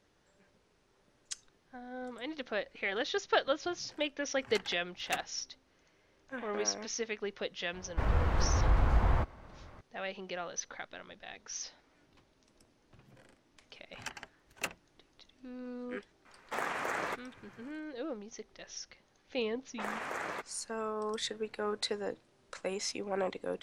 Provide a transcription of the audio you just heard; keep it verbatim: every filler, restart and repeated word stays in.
Um, I need to put here. Let's just put. Let's let's make this like the gem chest, uh-huh. where we specifically put gems and orbs. That way I can get all this crap out of my bags. Okay. Ooh, a music desk. Fancy. So should we go to the place you wanted to go